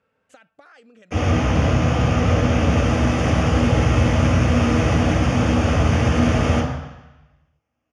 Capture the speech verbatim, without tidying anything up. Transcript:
สัตว์ป้ายมึงเห็น